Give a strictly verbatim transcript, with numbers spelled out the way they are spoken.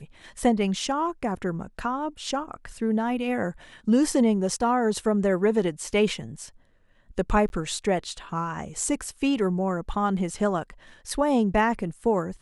sending shock after macabre shock through night air, loosening the stars from their riveted stations. The piper stretched high, six feet or more upon his hillock, swaying back and forth,